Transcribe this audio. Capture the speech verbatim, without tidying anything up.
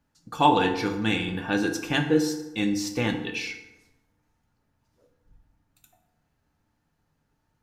College of Maine has its campus in Standish.